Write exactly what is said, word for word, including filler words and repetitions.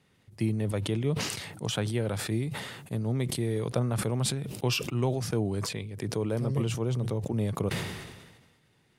Την Ευαγγέλιο ως Αγία Γραφή εννοούμε και όταν αναφερόμαστε ως Λόγο Θεού, έτσι, γιατί το λέμε πολλές φορές να το ακούνε οι ακροατές.